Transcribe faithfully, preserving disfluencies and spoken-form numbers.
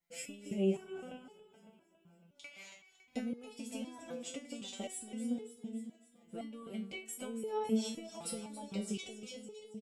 viele Jahre. Damit möchte ich dir ein Stück den Stress nehmen, wenn du entdeckst, oh ja, ich bin auch so jemand, der sich